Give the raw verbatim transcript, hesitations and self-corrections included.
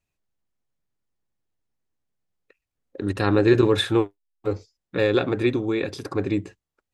بتاع مدريد وبرشلونة. آه لا، مدريد واتلتيكو مدريد.